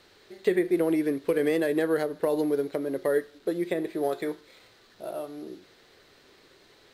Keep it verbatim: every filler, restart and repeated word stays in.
typically don't even put them in. I never have a problem with them coming apart, but you can if you want to. Um,